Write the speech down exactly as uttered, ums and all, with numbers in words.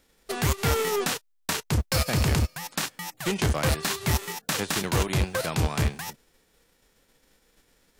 Thank you. Gingivitis has been eroding the gum line